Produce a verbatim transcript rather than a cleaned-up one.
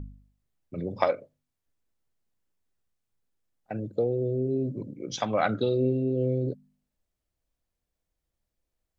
Mình cũng phải, anh cứ xong rồi anh cứ